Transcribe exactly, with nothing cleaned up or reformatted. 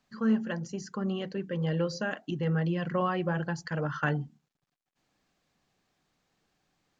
Hijo de Francisco Nieto y Peñalosa y de María Roa y Vargas Carvajal.